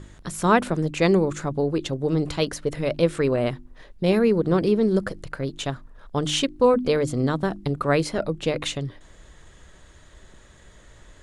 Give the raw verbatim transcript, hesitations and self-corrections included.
Aside from the general trouble which a woman takes with her everywhere, Mary would not even look at the creature. On shipboard there is another and greater objection.